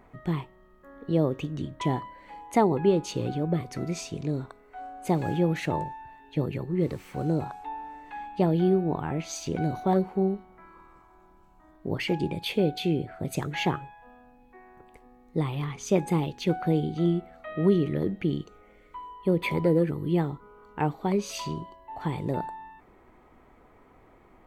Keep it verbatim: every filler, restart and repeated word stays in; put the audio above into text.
拜，又叮咛着，在我面前有满足的喜乐，在我右手有永远的福乐，要因我而喜乐欢呼。我是你的确据和奖赏。来啊，现在就可以因无以伦比又全能的荣耀而欢喜快乐。